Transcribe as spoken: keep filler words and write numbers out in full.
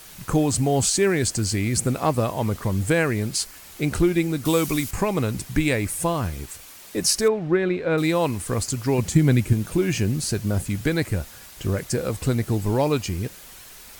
cause more serious disease than other Omicron variants, including the globally prominent B A five. It's still really early on for us to draw too many conclusions, said Matthew Binnicker, Director of Clinical Virology.